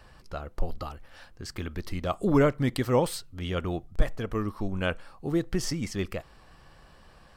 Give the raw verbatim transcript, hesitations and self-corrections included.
där poddar. Det skulle betyda oerhört mycket för oss. Vi gör då bättre produktioner och vet precis vilka